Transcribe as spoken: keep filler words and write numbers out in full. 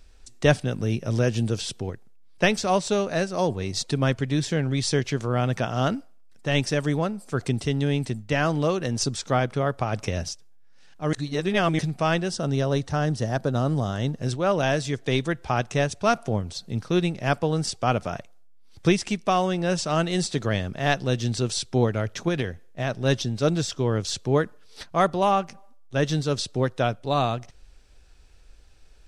Definitely a legend of sport. Thanks also, as always, to my producer and researcher, Veronica Ahn. Thanks, everyone, for continuing to download and subscribe to our podcast. You can find us on the L A Times app and online, as well as your favorite podcast platforms, including Apple and Spotify. Please keep following us on Instagram, at Legends of Sport, our Twitter, at Legends underscore of Sport, our blog, legends of sport dot blog,